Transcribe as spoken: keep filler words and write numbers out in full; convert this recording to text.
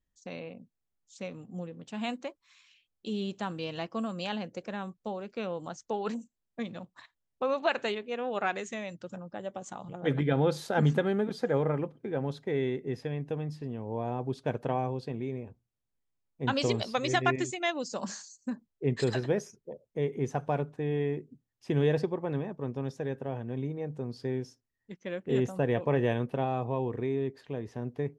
se, se murió mucha gente y también la economía, la gente que era pobre quedó más pobre. Ay, no. Fue muy fuerte, yo quiero borrar ese evento que nunca haya pasado, la Pues verdad. digamos, a mí también me gustaría borrarlo, porque digamos que ese evento me enseñó a buscar trabajos en línea. A mí sí, me- a mí esa parte Entonces, sí me gustó. entonces ves, E- esa parte, si no hubiera sido por pandemia, de pronto no estaría trabajando en línea, entonces Yo creo que yo eh, estaría por tampoco. allá en un trabajo aburrido, esclavizante.